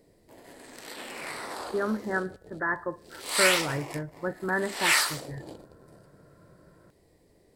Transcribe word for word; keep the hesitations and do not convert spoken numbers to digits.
Siam hemp tobacco fertilizer was manufactured here.